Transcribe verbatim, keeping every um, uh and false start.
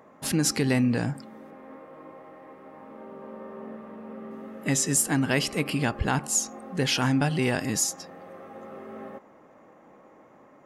Offenes Gelände. Es ist ein rechteckiger Platz, der scheinbar leer ist.